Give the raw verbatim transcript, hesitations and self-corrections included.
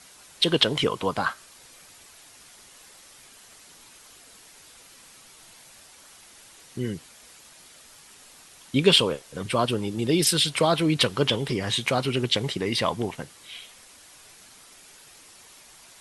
这个整体有多大？嗯，一个手也能抓住你。你的意思是抓住一整个整体，还是抓住这个整体的一小部分？